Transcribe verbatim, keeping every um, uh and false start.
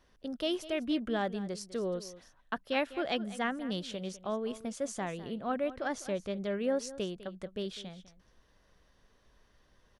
In case there be blood in the stools, a careful examination is always necessary in order to ascertain the real state of the patient.